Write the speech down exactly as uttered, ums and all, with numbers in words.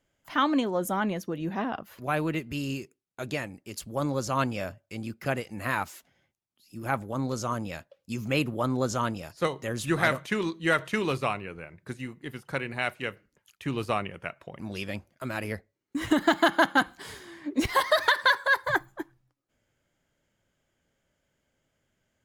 How many lasagnas would you have? Why would it be, again, it's one lasagna and you cut it in half. You have one lasagna. You've made one lasagna. So there's you have two you have two lasagna then, because you if it's cut in half, you have two lasagna at that point. I'm leaving. I'm out of here.